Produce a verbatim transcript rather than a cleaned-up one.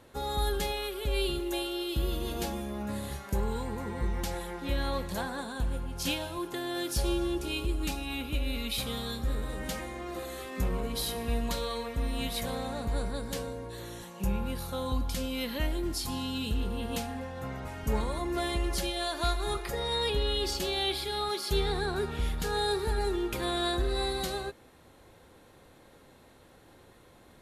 后天晴，我们就可以携手相看。